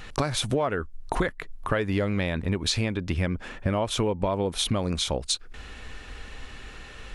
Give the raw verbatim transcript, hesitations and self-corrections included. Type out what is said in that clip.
"Glass of water, quick!" cried the young man, and it was handed to him, and also a bottle of smelling salts.